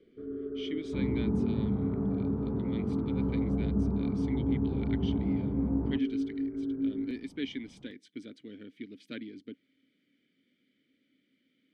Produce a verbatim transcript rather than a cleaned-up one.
She was saying that, um, uh, amongst other things, that uh, single people are actually um, prejudiced against, um, especially in the States, because that's where her field of study is. But